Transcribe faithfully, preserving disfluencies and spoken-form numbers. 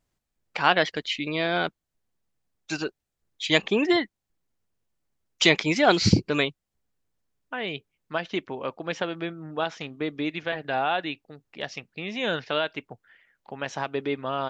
Cara, acho que eu tinha. Tinha quinze. Tinha quinze anos também. Aí, mas tipo, eu comecei a beber, assim, beber de verdade com, assim, quinze anos, tá ligado? Tipo, começava a beber mais.